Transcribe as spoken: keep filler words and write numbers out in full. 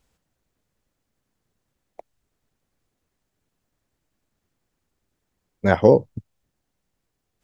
Ajo.